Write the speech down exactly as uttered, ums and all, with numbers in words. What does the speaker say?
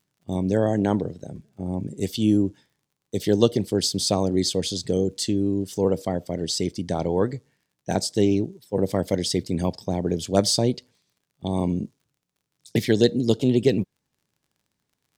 Um, there are a number of them. Um, if you if you're looking for some solid resources, go to florida firefighter safety dot org. That's the Florida Firefighter Safety and Health Collaborative's website. Um, if you're lit- looking to get involved,